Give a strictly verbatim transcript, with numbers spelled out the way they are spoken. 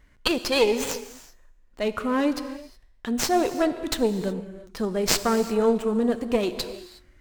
"It is," they cried, and so it went between them till they spied the old woman at the gate.